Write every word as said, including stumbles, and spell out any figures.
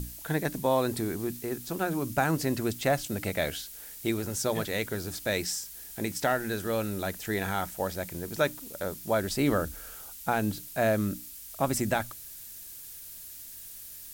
kind of get the ball into it. Would, it sometimes it would bounce into his chest from the kick out. He was in so yeah. much acres of space, and he'd started his run like three and a half, four seconds. It was like a wide receiver, and um, obviously that